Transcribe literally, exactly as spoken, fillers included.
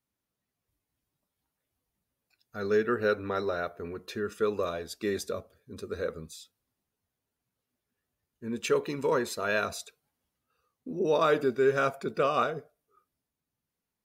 I laid her head in my lap and with tear-filled eyes gazed up into the heavens. In a choking voice, I asked, "Why did they have to die?"